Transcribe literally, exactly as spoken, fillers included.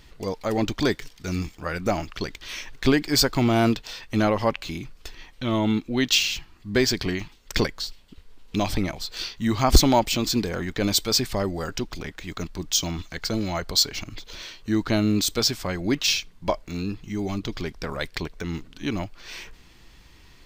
Well, I want to click, then write it down, click. Click is a command in AutoHotkey um, which basically clicks, nothing else. You have some options in there. You can specify where to click. You can put some X and Y positions. You can specify which button you want to click, the right click, them, you know.